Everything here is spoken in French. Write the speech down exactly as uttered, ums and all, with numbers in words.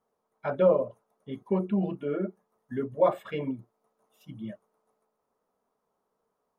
adorent, et qu'autour d'eux le bois frémit si bien.